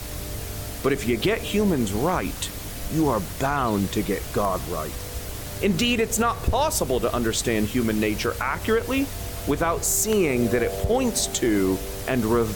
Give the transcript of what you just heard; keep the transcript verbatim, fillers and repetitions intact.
But if you get humans right, you are bound to get God right. Indeed, it's not possible to understand human nature accurately without seeing that it points to and re-